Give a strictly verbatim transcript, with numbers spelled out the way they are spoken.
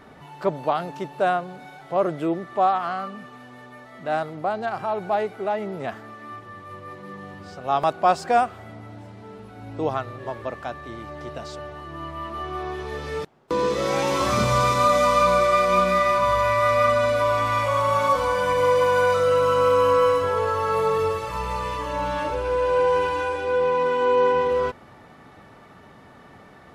kebangkitan, perjumpaan, dan banyak hal baik lainnya. Selamat Paskah, Tuhan memberkati kita semua.